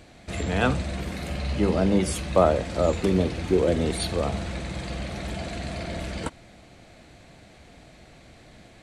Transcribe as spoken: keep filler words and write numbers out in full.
Amen. Ioannis by uh, Pliny Ioannis.